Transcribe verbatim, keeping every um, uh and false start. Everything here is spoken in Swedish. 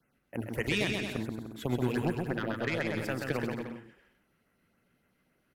en förening som, som går ihop med en annan förening. Sen ska de